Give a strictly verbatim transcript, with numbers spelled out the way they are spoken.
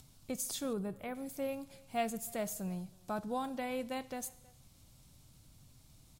It's true that everything has its destiny, but one day that destiny